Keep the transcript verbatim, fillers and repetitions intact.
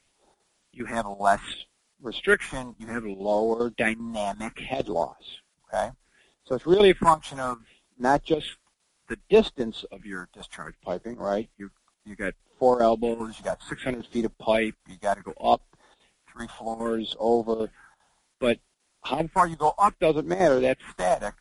you have less restriction, you have lower dynamic head loss, okay? So it's really a function of not just the distance of your discharge piping, right? You you got four elbows, you got six hundred feet of pipe, you got to go up three floors over, but how far you go up doesn't matter, that's static.